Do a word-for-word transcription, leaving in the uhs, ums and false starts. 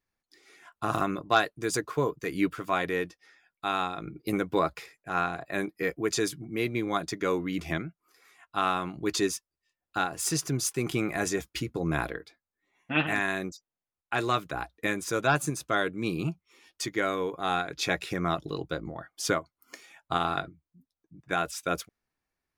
Um, but there's a quote that you provided um, in the book, uh, and it, which has made me want to go read him, um, which is uh, systems thinking as if people mattered. Mm-hmm. And I love that. And so that's inspired me to go uh, check him out a little bit more. So uh, that's that's